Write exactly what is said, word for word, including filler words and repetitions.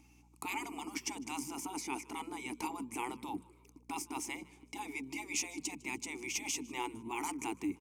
कारण मनुष्य जसजसा शास्त्रांना यथावत जाणतो तसतसे त्या विद्येविषयीचे त्याचे विशेष ज्ञान वाढत जाते.